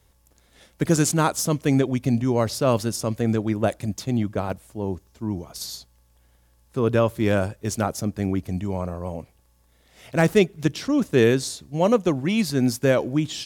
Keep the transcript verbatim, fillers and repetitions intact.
Because it's not something that we can do ourselves. It's something that we let continue God flow through us. Philadelphia is not something we can do on our own. And I think the truth is, one of the reasons that we